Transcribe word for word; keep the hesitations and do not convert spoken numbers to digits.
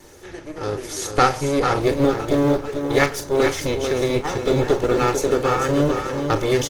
vztahy a jednotu, jak společně čelí tomuto pronásledování a věří,